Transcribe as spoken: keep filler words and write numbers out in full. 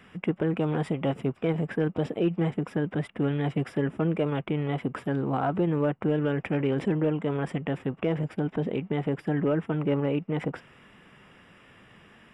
triple camera setup fifty megapixel plus eight megapixel plus twelve megapixel, front camera ten megapixel, वहाँ पे नोवा twelve ultra dual से dual camera setup fifty megapixel plus eight megapixel, dual front camera eight megapixel,